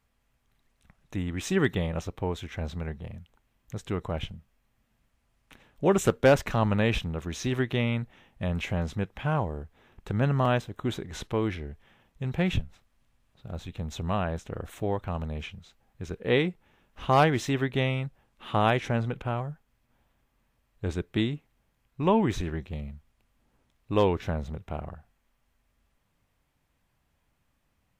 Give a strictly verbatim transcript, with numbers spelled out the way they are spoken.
the receiver gain as opposed to transmitter gain? Let's do a question. What is the best combination of receiver gain and transmit power to minimize acoustic exposure in patients? So as you can surmise, there are four combinations. Is it A, high receiver gain, high transmit power? Is it B, low receiver gain, low transmit power?